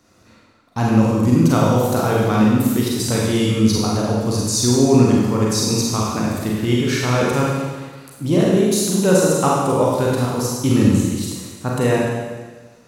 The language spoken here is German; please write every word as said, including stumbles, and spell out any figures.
Eine noch im Winter erhoffte allgemeine Impfpflicht ist dagegen so an der Opposition und dem Koalitionspartner F D P gescheitert. Wie erlebst du das als Abgeordneter aus Innensicht? Hat der